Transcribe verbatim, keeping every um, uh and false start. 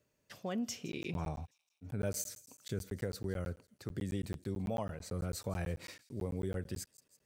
twenty. Wow. That's just because we are too busy to do more. So that's why when we are dis-